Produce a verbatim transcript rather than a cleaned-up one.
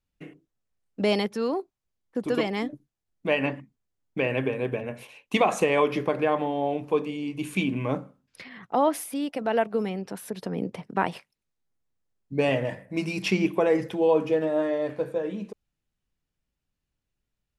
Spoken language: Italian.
Bene, tu? Tutto Tutto bene? bene? Bene, bene, bene. Ti va se oggi parliamo un po' di, di film? Oh sì, che bell'argomento, assolutamente. Vai. Bene, mi dici qual è il tuo genere preferito?